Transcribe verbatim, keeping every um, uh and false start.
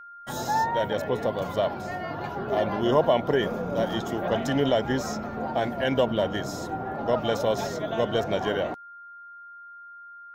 that they are supposed to have observed. And we hope and pray that it will continue like this and end up like this. God bless us. God bless Nigeria.